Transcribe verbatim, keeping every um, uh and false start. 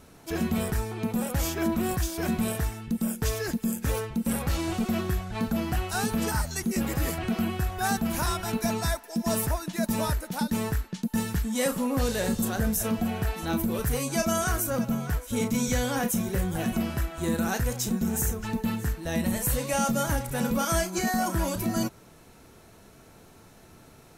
የሁለት ዓለም ሰው ናፍቆቴ የባሰው ሂድያት ይለኛል የራቀችልኝ ሰው ላይነ ስጋ ባክተን ባየሁት